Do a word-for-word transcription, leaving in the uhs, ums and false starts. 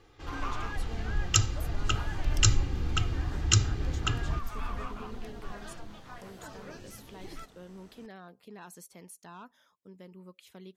Kinderassistenz da, und wenn du wirklich verlegt